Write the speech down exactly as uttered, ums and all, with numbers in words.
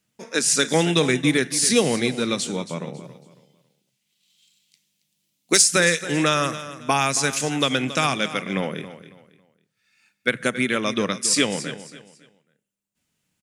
e secondo le direzioni della sua parola. Questa è una base fondamentale per noi, per capire l'adorazione.